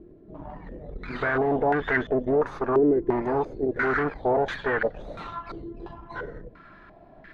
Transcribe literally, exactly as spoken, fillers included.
Bannington contributes raw materials including forest products.